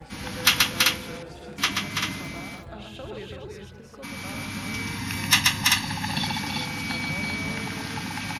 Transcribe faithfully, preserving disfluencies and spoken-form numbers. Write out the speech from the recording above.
Żałujesz, że jest tylko